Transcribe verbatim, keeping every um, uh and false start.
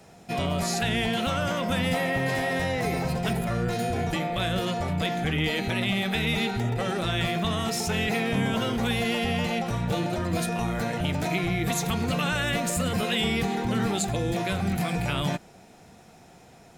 I'll sail away and fare thee well, my pretty, pretty maid, for I must sail away. Well, there was Barney Peeves from the banks of the Lee, there was Hogan from County